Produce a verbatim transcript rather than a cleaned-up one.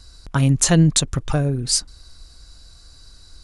I intend to propose.